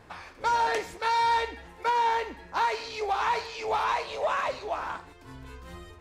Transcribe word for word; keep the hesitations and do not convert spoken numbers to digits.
مان مان ايوه ايوه ايوه ايوه